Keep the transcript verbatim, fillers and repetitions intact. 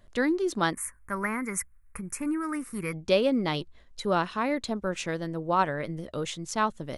During these months, the land is continually heated day and night to a higher temperature than the water in the ocean south of it.